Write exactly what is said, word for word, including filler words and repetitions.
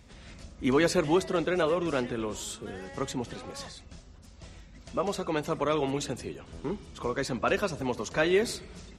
Y voy a ser vuestro entrenador durante los eh, próximos tres meses. Vamos a comenzar por algo muy sencillo. ¿Mm? Os colocáis en parejas, hacemos dos calles,